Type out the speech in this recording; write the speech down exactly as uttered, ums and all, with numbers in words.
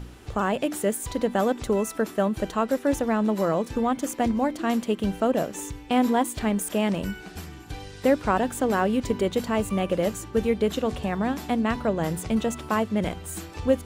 P L I exists to develop tools for film photographers around the world who want to spend more time taking photos and less time scanning. Their products allow you to digitize negatives with your digital camera and macro lens in just five minutes, with